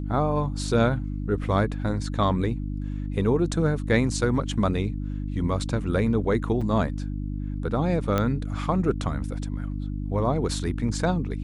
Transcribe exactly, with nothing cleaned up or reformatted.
"Ah, sir," replied Hans calmly, "in order to have gained so much money, you must have lain awake all night. But I have earned a hundred times that amount, while I was sleeping soundly."